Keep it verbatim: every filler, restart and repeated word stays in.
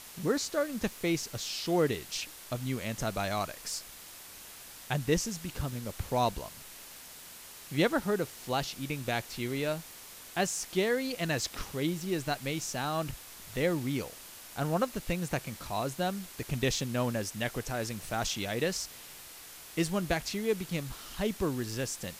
we're starting to face a shortage of new antibiotics. And this is becoming a problem. Have you ever heard of flesh-eating bacteria? As scary and as crazy as that may sound, they're real. And one of the things that can cause them, the condition known as necrotizing fasciitis, is when bacteria become hyper-resistant